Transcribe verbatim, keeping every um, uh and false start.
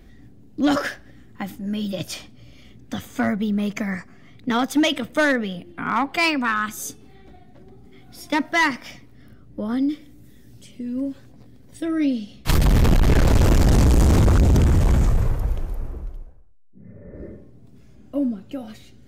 Look, I've made it. The Furby maker. Now let's make a Furby. Okay, boss. Step back. One, two, three. Oh my gosh.